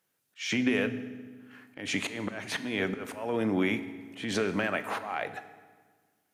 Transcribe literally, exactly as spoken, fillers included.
She did. And she came back to me the following week. She says, man, I cried.